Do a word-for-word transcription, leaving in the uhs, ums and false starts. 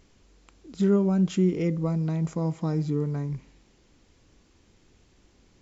Zero one three eight one nine four five Zero nine